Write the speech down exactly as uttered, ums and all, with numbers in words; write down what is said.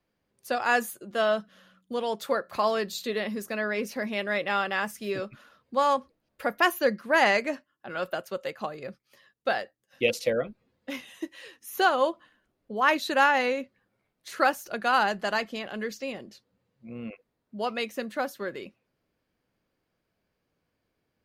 So as the little twerp college student who's going to raise her hand right now and ask you, well, Professor Greg, I don't know if that's what they call you, but yes, Tara. So why should I trust a God that I can't understand? Mm. What makes him trustworthy?